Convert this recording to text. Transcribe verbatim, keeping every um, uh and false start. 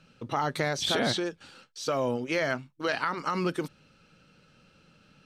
the podcast type sure. shit. So yeah, but I'm I'm looking.